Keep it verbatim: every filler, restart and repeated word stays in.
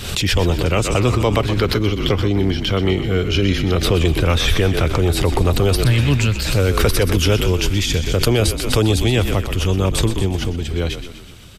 ciszone teraz, ale to chyba bardziej dlatego, że trochę innymi rzeczami żyliśmy na co dzień, teraz święta, koniec roku, natomiast no i budżet. Kwestia budżetu oczywiście, natomiast to nie zmienia faktu, że one absolutnie muszą być wyjaśnione.